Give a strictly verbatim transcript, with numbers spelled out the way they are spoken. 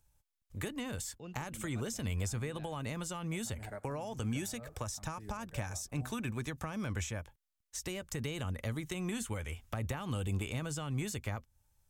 Good news. Ad-free listening is available on Amazon Music for all the music plus top podcasts included with your Prime membership. Stay up to date on everything newsworthy by downloading the Amazon Music app